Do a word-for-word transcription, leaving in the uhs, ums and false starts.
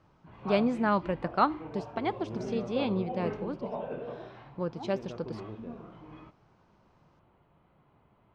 Я не знала про ТК. То есть понятно, что все идеи, они витают в воздухе. Вот, и часто что-то